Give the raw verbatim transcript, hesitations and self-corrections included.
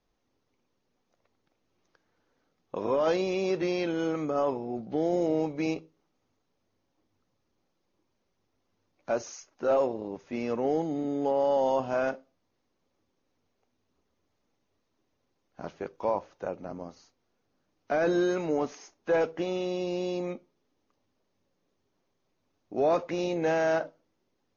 غير المغضوب أستغفر الله. حرف قاف در نماز. المستقیم. وقنا